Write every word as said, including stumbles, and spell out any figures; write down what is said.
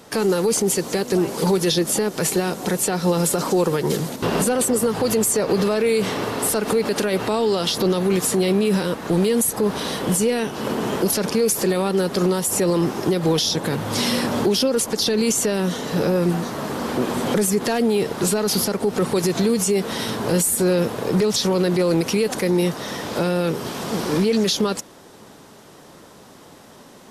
На восемьдесят пятым годзе жыцця пасля працяглага захворвання. Зараз мы знаходзімся ў двары царквы Петра і Паўла, што на вуліцы Няміга у Менску, дзе у царкве ўсталявана труна з целам нябожчыка. Ужо распачаліся э, развітанні, зараз у царкву прыходзяць людзі з бел-чырвона-белымі кветкамі, э, вельмі шмат